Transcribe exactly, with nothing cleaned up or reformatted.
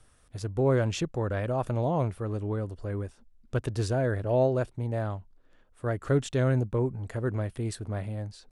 As a boy on shipboard, I had often longed for a little whale to play with, but the desire had all left me now, for I crouched down in the boat and covered my face with my hands.